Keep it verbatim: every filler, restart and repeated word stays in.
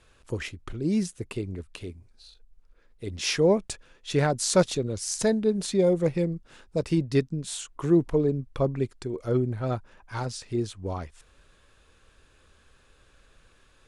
for she pleased the King of Kings. In short, she had such an ascendancy over him that he didn't scruple in public to own her as his wife.